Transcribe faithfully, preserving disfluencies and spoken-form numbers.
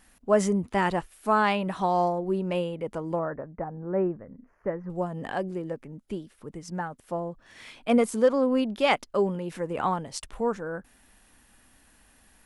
"Wasn't that a fine haul we made at the Lord of Dunlavin's?" says one ugly-looking thief with his mouth full, "and it's little we'd get only for the honest porter."